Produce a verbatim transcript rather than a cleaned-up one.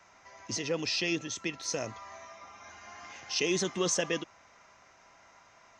Que sejamos cheios do Espírito Santo, cheios da tua sabedoria,